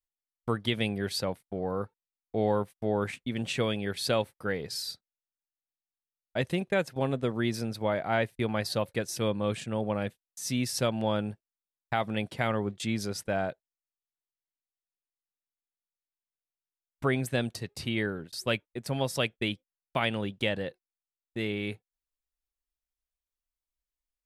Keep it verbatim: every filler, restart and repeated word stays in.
forgiving yourself for, or for even showing yourself grace. I think that's one of the reasons why I feel myself get so emotional when I see someone have an encounter with Jesus that brings them to tears. Like, it's almost like they finally get it. They